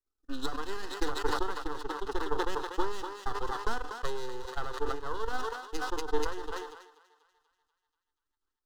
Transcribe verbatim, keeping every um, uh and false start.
la manera en que las personas que nos escuchan en los medios pueden aportar eh, a la coordinadora, eso es lo que hay